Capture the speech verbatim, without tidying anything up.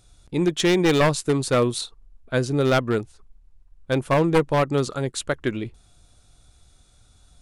In the chain they lost themselves, as in a labyrinth, and found their partners unexpectedly.